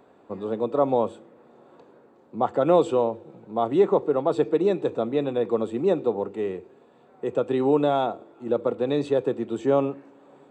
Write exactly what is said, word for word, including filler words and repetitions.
Nos encontramos más canosos, más viejos, pero más experientes también en el conocimiento, porque esta tribuna y la pertenencia a esta institución